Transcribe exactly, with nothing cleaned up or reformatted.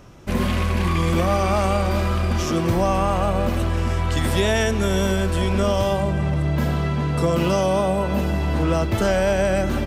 Nuages noirs qui viennent du nord colorent la terre.